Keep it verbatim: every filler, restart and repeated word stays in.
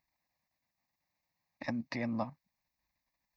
Entiendo.